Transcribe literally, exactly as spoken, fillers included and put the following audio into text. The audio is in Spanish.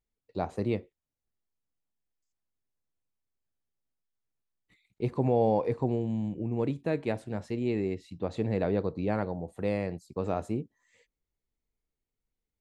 la serie. Es como, es como un, un humorista que hace una serie de situaciones de la vida cotidiana, como Friends y cosas así.